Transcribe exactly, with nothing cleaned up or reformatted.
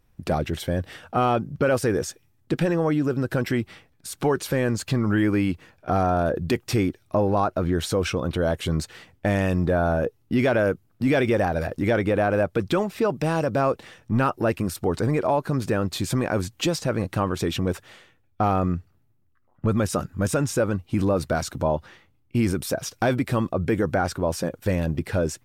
Dodgers fan. Uh, but I'll say this. Depending on where you live in the country, sports fans can really uh, dictate a lot of your social interactions. And uh, you got to you got to get out of that. You got to get out of that. But don't feel bad about not liking sports. I think it all comes down to something I was just having a conversation with um, with my son. My son's seven. He loves basketball. He's obsessed. I've become a bigger basketball fan because